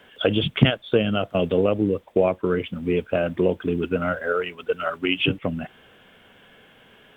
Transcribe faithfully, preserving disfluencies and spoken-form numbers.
I just can't say enough how the level of cooperation that we have had locally within our area, within our region from the